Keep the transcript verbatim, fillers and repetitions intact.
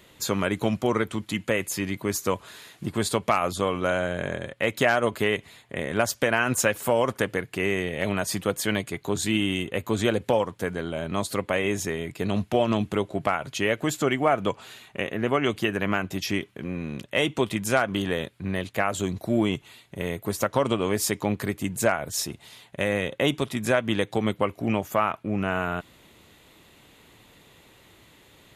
insomma ricomporre tutti i pezzi di questo, di questo puzzle. Eh, è chiaro che eh, la speranza è forte, perché è una situazione che così, è così alle porte del nostro paese, che non può non preoccuparci. E a questo riguardo eh, le voglio chiedere, Mantici, mh, è ipotizzabile, nel caso in cui eh, questo accordo dovesse concretizzarsi, eh, è ipotizzabile, come qualcuno fa, una